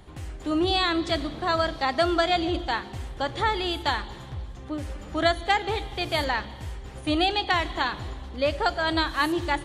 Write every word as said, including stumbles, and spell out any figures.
तुम्ही आमच्या दुःखावर कादंबऱ्या लिहिता, कथा लिहिता, पु पुरस्कार भेटते त्याला, सिनेमे काढता. लेखक अन आम्ही